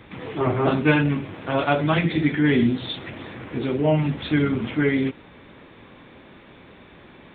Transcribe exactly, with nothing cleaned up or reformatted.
uh-huh. and then uh, at ninety degrees, there's a one, two, three.